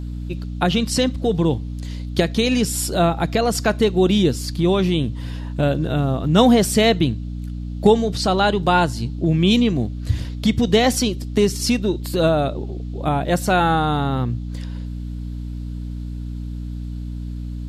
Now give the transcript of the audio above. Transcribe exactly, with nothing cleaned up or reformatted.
a gente sempre cobrou que aqueles, uh, aquelas categorias que hoje uh, uh, não recebem como salário base o mínimo, que pudessem ter sido uh, uh, essa